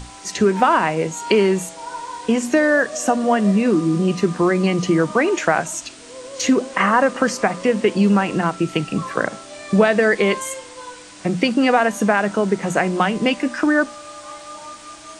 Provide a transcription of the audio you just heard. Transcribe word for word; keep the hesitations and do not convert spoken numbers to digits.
to advise is, is there someone new you need to bring into your brain trust to add a perspective that you might not be thinking through? Whether it's, I'm thinking about a sabbatical because I might make a career